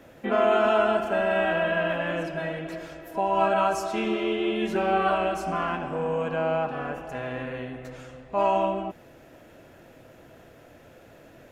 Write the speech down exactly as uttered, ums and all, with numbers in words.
Birth made for us Jesus, manhood hath take. Oh,